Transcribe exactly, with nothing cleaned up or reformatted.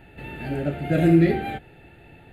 നടത്തി തരണ്ടേ